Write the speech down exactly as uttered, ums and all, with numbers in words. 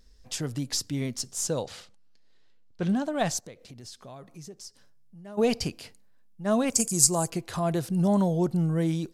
nature of the experience itself. But another aspect he described is it's noetic. Noetic is like a kind of non-ordinary